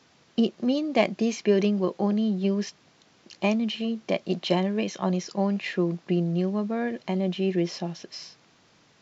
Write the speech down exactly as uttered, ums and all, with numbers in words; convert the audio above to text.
it means that this building will only use energy that it generates on its own through renewable energy resources